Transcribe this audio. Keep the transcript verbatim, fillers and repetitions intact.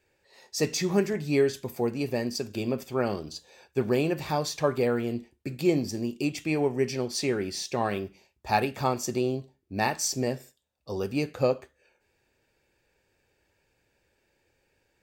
Set two hundred years before the events of Game of Thrones, the reign of House Targaryen begins in the H B O original series starring Paddy Considine, Matt Smith, Olivia Cook,